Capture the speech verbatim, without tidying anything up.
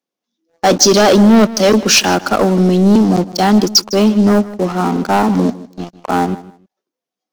agira inyota yo gushaka ubumenyi mu byanditswe no guhanga mu Kinyarwanda